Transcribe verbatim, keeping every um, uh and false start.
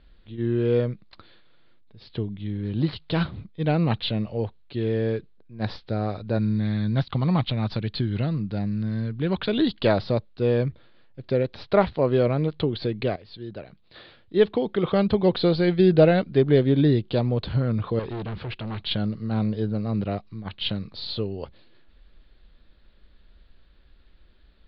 Ju, det stod ju lika i den matchen, och nästa, den nästkommande matchen, alltså returen, den blev också lika, så att efter ett straffavgörande tog sig Gais vidare. I F K Åkersjön tog också sig vidare. Det blev ju lika mot Hörnsjö i den första matchen, men i den andra matchen så